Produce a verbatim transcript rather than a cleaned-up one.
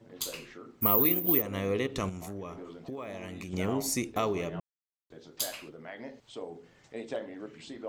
Mawingu yanayoleta mvua huwa ya rangi nyeusi au ya